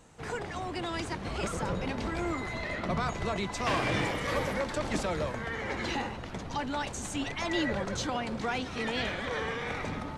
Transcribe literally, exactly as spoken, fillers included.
Couldn't organise a piss-up in a brewery. About bloody time. What the hell took you so long? Yeah, I'd like to see anyone try and break in here.